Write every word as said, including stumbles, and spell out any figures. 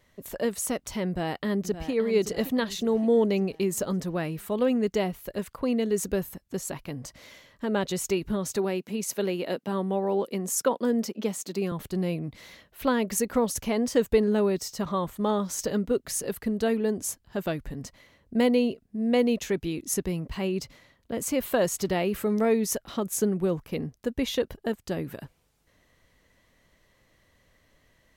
of September, and a period of national mourning is underway following the death of Queen Elizabeth the Second. Her Majesty passed away peacefully at Balmoral in Scotland yesterday afternoon. Flags across Kent have been lowered to half-mast and books of condolence have opened. Many, many tributes are being paid. Let's hear first today from Rose Hudson Wilkin, the Bishop of Dover.